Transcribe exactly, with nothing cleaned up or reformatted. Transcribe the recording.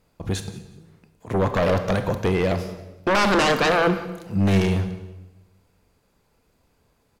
opis ruokaa ja ottaa ne kotiin. Ja... Vähän aikaa. Niin.